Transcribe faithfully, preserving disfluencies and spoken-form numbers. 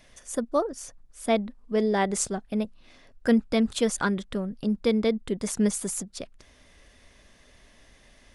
"Suppose," said Will Ladislaw in a contemptuous undertone, intended to dismiss the subject.